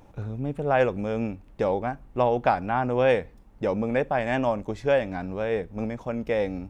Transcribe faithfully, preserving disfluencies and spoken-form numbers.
เออไม่เป็นไรหรอกมึงเดี๋ยวนะรอโอกาสหน้าด้วยเดี๋ยวมึงได้ไปแน่นอนกูเชื่ออย่างนั้นเว้ยมึงเป็นคนเก่ง